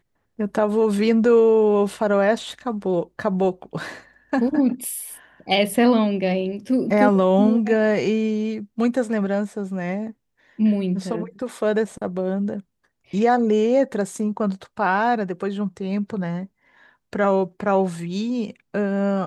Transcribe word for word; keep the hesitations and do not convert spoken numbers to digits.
Eu tava ouvindo Faroeste Cabo- Caboclo. Putz, essa é longa, hein? Tu, É a tu longa e muitas lembranças, né? Eu sou muita. muito fã dessa banda. E a letra, assim, quando tu para, depois de um tempo, né, pra, ou- pra ouvir.